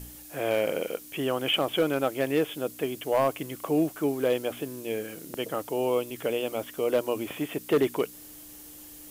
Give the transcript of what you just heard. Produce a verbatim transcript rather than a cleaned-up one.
Euh, puis on est chanceux, on a un organisme sur notre territoire qui nous couvre, couvre la M R C de Bécancour, Nicolet, Yamaska, la Mauricie, c'est Télécoute.